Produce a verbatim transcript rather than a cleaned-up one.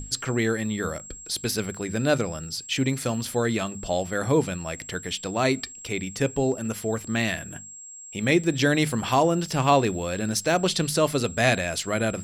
his career in Europe, specifically the Netherlands, shooting films for a young Paul Verhoeven like Turkish Delight, Katie Tipple, and The Fourth Man. He made the journey from Holland to Hollywood and established himself as a badass right out of